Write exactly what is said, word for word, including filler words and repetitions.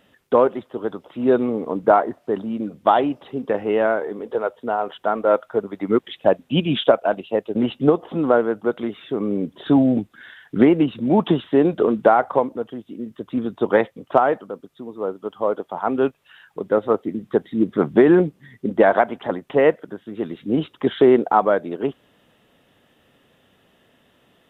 deutlich zu reduzieren. Und da ist Berlin weit hinterher. Im internationalen Standard können wir die Möglichkeiten, die die Stadt eigentlich hätte, nicht nutzen, weil wir wirklich um, zu wenig mutig sind. Und da kommt natürlich die Initiative zur rechten Zeit oder beziehungsweise wird heute verhandelt. Und das, was die Initiative will, in der Radikalität wird es sicherlich nicht geschehen, aber die Richtung